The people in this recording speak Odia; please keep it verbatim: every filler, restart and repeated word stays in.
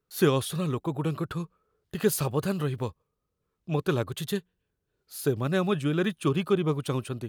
ସେ ଅସନା ଲୋକଗୁଡ଼ାଙ୍କଠୁ ଟିକେ ସାବଧାନ ରହିବ । ମତେ ଲାଗୁଚି ଯେ ସେମାନେ ଆମ ଜୁଏଲାରୀ ଚୋରି କରିବାକୁ ଚାହୁଁଛନ୍ତି ।